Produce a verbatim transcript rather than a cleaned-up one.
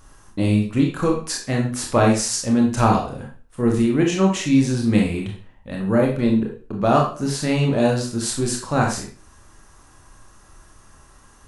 a pre-cooked and spiced Emmentaler, for the original cheese is made and ripened about the same as the Swiss classic.